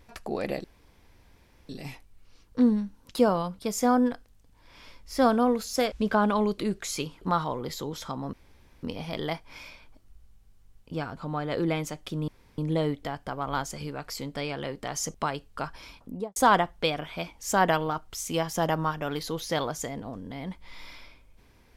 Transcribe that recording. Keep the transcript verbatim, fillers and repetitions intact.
jatkuu edelleen. Mm, joo, ja se on, se on ollut se, mikä on ollut yksi mahdollisuus homomiehelle ja homoille yleensäkin, niin niin löytää tavallaan se hyväksyntä ja löytää se paikka ja saada perhe, saada lapsia, saada mahdollisuus sellaiseen onneen.